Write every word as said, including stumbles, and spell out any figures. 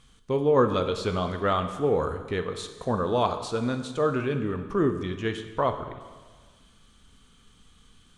The Lord let us in on the ground floor, gave us corner lots, and then started in to improve the adjacent property.